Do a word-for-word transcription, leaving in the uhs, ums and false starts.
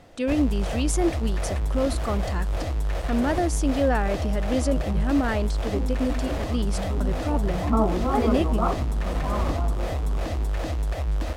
During these recent weeks of close contact, her mother's singularity had risen in her mind to the dignity at least of a problem, an enigma.